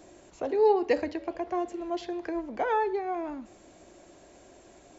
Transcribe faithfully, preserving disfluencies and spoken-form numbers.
салют я хочу покататься на машинках в гая